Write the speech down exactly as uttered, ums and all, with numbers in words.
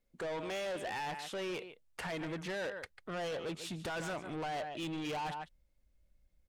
Gome is actually kind of a jerk, right? Like, she doesn't let Inuyasha